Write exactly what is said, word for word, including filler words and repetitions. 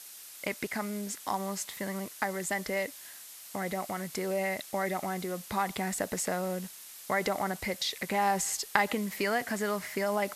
it becomes almost feeling like I resent it, or I don't want to do it, or I don't want to do a podcast episode, or I don't want to pitch a guest. I can feel it because it'll feel like